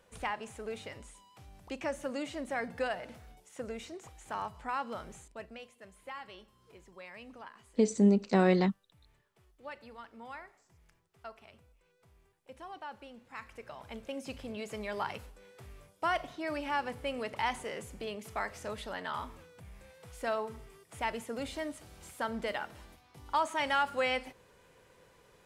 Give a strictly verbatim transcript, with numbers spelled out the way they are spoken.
Savvy Solutions. Because solutions are good. Solutions solve problems. What makes them savvy is wearing glasses. Kesinlikle öyle. What, you want more? Okay. It's all about being practical and things you can use in your life. But here we have a thing with S's, being Spark Social and all. So, Savvy Solutions summed it up. I'll sign off with